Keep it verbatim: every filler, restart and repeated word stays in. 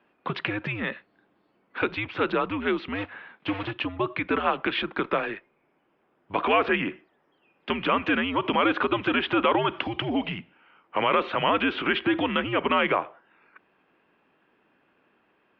कुछ कहती हैं। अजीब सा जादू है उसमें जो मुझे चुंबक की तरह आकर्षित करता है। बकवास है ये। तुम जानते नहीं हो तुम्हारे इस कदम से रिश्तेदारों में थू थू होगी। हमारा समाज इस रिश्ते को नहीं अपनाएगा।